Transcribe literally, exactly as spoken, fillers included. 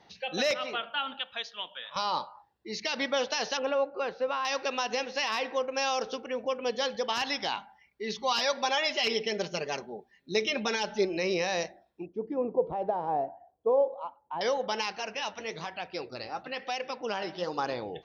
लेकिन पड़ता है उनके फैसलों पे। हाँ, इसका भी व्यवस्था है। संघ लोक सेवा आयोग के माध्यम से हाई कोर्ट में और सुप्रीम कोर्ट में जल्द बहाली का इसको आयोग बनानी चाहिए केंद्र सरकार को, लेकिन बनाती नहीं है क्योंकि उनको फायदा है। तो आयोग बना करके अपने घाटा क्यों करें, अपने पैर पर कुल्हाड़ी क्यों मारे वो।